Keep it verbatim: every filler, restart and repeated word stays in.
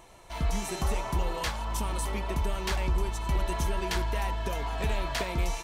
Use a dick blower, trying to speak the done language. What the drilly with that though? It ain't banging.